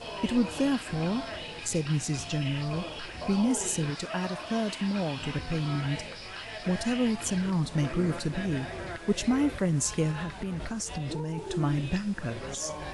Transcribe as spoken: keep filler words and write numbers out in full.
It would therefore, said Missus General, be necessary to add a third more to the payment, whatever its amount may prove to be, which my friends here have been accustomed to make to my bankers.